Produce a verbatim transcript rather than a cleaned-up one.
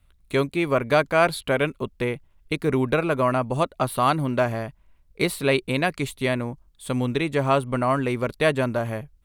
ਕਿਉਂਕਿ ਵਰਗਾਕਾਰ ਸਟਰਨ ਉੱਤੇ ਇੱਕ ਰੂਡਰ ਲਗਾਉਣਾ ਬਹੁਤ ਆਸਾਨ ਹੁੰਦਾ ਹੈ, ਇਸ ਲਈ ਇਨ੍ਹਾਂ ਕਿਸ਼ਤੀਆਂ ਨੂੰ ਸਮੁੰਦਰੀ ਜਹਾਜ਼ ਬਣਾਉਣ ਲਈ ਵਰਤਿਆ ਜਾਂਦਾ ਹੈ।